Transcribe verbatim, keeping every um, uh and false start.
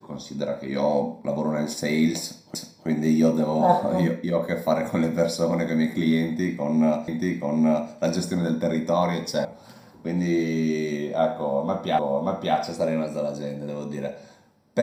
Considera che io lavoro nel sales, quindi io devo io, io ho a che fare con le persone, con i miei clienti, con, con la gestione del territorio, eccetera. Quindi ecco, a me piace, a me piace stare in mezzo alla gente, devo dire.